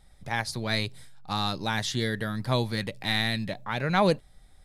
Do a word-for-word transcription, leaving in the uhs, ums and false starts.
passed away uh, last year during COVID, and I don't know, it